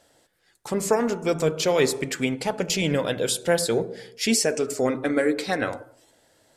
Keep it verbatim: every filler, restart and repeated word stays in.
Confronted with her choice between cappuccino and espresso, she settled for an Americano.